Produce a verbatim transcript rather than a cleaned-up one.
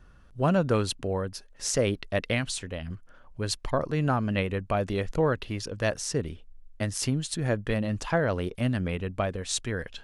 One of those boards, S A T at Amsterdam, was partly nominated by the authorities of that city, and seems to have been entirely animated by their spirit.